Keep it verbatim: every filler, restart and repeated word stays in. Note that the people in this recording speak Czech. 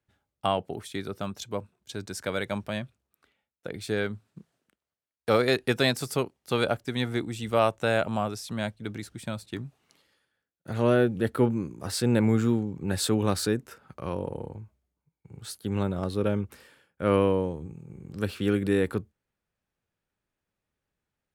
a opouštějí to tam třeba přes Discovery kampaně. Takže jo, je, je to něco, co, co vy aktivně využíváte a máte s tím nějaké dobré zkušenosti? Hele, jako asi nemůžu nesouhlasit o, s tímhle názorem. O, ve chvíli, kdy jako